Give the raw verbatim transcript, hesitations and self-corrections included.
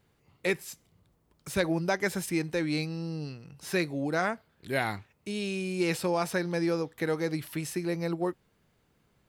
es segunda que se siente bien segura. Ya. Yeah. Y eso va a ser medio, creo que difícil en el work.